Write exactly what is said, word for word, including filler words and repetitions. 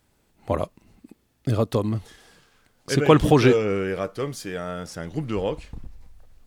Voilà. Eratom. C'est eh ben, quoi écoute, le projet euh, Eratom, c'est un, c'est un groupe de rock